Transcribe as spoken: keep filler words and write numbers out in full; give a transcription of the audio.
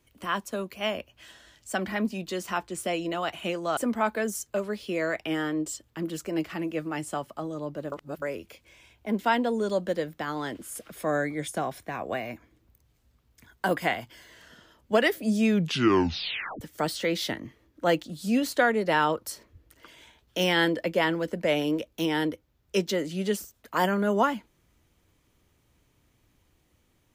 that's okay. Sometimes you just have to say, you know what, hey, look, some Prakas over here, and I'm just going to kind of give myself a little bit of a break and find a little bit of balance for yourself that way. Okay. What if you just the frustration? Like you started out and again with a bang, and it just, you just, I don't know why.